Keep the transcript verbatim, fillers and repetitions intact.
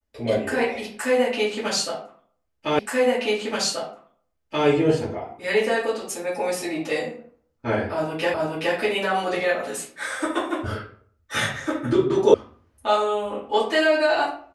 泊ま一りで。回、一回だけ行きました。あ、一回だけ行きました。あ、行きましたか。やりたいこと詰め込みすぎて、はい。あの、逆、あの、逆に何もできなかったです。ど、どこ？あの、お寺が